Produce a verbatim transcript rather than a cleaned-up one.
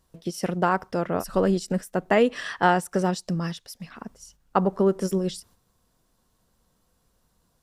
якийсь редактор психологічних статей сказав, що ти маєш посміхатися. Або коли ти злишся.